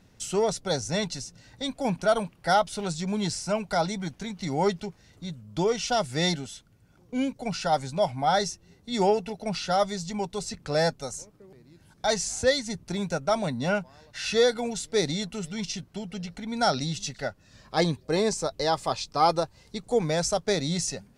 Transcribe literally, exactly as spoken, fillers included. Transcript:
Pessoas presentes encontraram cápsulas de munição calibre trinta e oito e dois chaveiros, um com chaves normais e outro com chaves de motocicletas. Às seis e trinta da manhã, chegam os peritos do Instituto de Criminalística. A imprensa é afastada e começa a perícia.